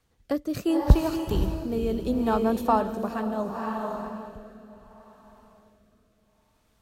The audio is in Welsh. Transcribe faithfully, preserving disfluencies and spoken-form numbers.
Ydych chi'n priodi neu yn uno mewn ffordd wahanol?